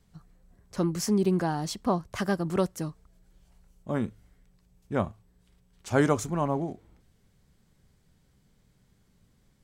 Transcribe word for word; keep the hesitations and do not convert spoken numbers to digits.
전 무슨 일인가 싶어 다가가 물었죠. 아니, 야, 자율학습은 안 하고